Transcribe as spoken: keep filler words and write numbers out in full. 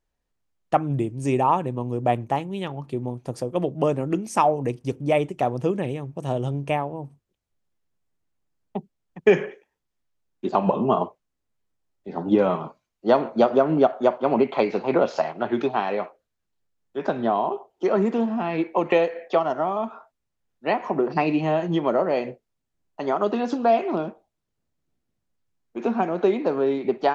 tâm điểm gì đó để mọi người bàn tán với nhau, kiểu mà thật sự có một bên nào đứng sau để giật dây tất cả mọi thứ này không? Có thể là Hân Cao không? Thì thông bẩn mà không, thì thông dơ mà, giống giống giống giống giống, giống một cái case thấy rất là sạm đó, Hiếu thứ hai đi không? Hiếu thằng nhỏ chứ ở Hiếu thứ hai ok cho là nó rap không được hay đi ha, nhưng mà rõ ràng thằng nhỏ nổi tiếng nó xứng đáng mà. Hiếu thứ hai nổi tiếng tại vì đẹp trai